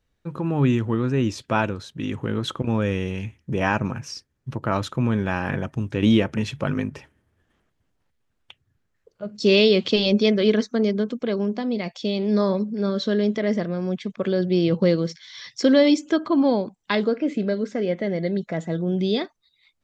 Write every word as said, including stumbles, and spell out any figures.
Son como videojuegos de disparos, videojuegos como de, de armas, enfocados como en la, en la puntería principalmente. Ok, ok, entiendo. Y respondiendo a tu pregunta, mira que no, no suelo interesarme mucho por los videojuegos. Solo he visto como algo que sí me gustaría tener en mi casa algún día.